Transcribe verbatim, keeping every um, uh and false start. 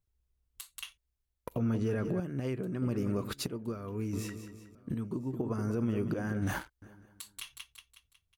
Omugyera gwa Nile ni muraingwa kukira ogwa Lwizi nigwo gurikubanza omu Uganda.